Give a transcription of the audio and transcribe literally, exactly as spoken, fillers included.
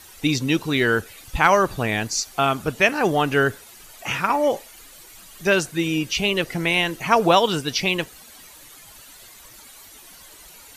these nuclear power plants. Um, but then I wonder, how does the chain of command, how well does the chain of